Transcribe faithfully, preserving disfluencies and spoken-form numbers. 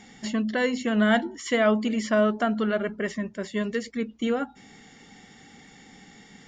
En la narración tradicional se ha utilizado tanto la representación descriptiva